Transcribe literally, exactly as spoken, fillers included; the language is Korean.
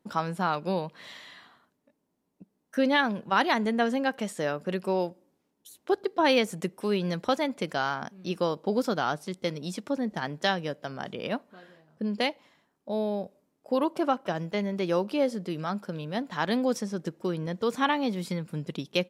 감사하고 그냥 말이 안 된다고 생각했어요. 그리고 스포티파이에서 듣고 있는 퍼센트가 음. 이거 보고서 나왔을 때는 이십 퍼센트 안짝이었단 말이에요. 맞아요. 근데 어 그렇게밖에 안 되는데 여기에서도 이만큼이면 다른 곳에서 듣고 있는 또 사랑해 주시는 분들이 있겠,